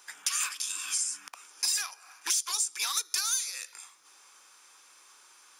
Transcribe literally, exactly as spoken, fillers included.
Takis. No, we're supposed to be on a diet.